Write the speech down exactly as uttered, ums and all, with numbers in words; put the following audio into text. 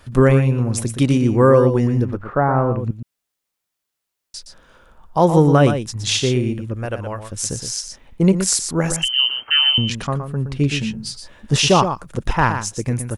Brain was the giddy whirlwind of a crowd of all the light and shade of a metamorphosis, inexpressible confrontations, the shock of the past against the